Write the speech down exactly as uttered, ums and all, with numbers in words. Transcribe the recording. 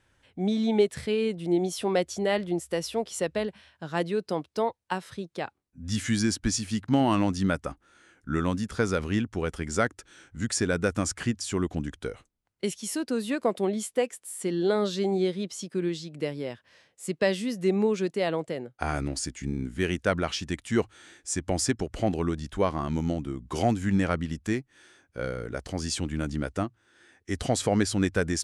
millimétré d'une émission matinale d'une station qui s'appelle Radio Temptan Africa. Diffusée spécifiquement un lundi matin. Le lundi treize avril, pour être exact, vu que c'est la date inscrite sur le conducteur. Et ce qui saute aux yeux quand on lit ce texte, c'est l'ingénierie psychologique derrière. C'est pas juste des mots jetés à l'antenne. Ah non, c'est une véritable architecture. C'est pensé pour prendre l'auditoire à un moment de grande vulnérabilité, euh, la transition du lundi matin, et transformer son état d'esprit